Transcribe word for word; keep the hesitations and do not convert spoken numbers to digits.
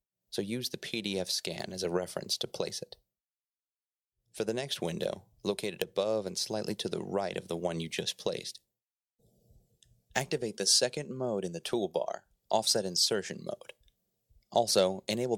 so use the P D F scan as a reference to place it. For the next window, located above and slightly to the right of the one you just placed, activate the second mode in the toolbar, Offset Insertion Mode. Also, enable